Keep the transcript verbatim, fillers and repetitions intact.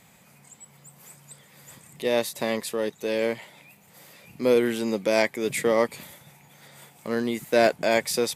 Gas tanks right there. Motors in the back of the truck. Underneath that access